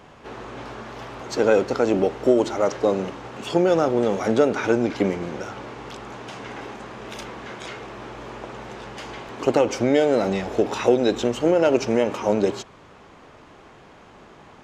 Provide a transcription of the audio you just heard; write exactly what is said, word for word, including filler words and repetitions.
제가 여태까지 먹고 자랐던 소면하고는 완전 다른 느낌입니다. 그렇다고 중면은 아니에요. 그 가운데쯤, 소면하고 중면 가운데쯤.